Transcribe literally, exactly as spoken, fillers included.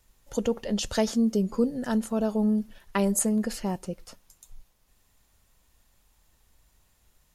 Produkt entsprechend den Kundenanforderungen einzeln gefertigt.